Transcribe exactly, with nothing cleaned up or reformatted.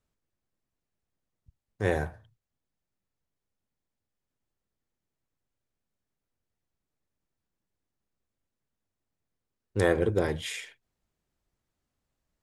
É. É verdade.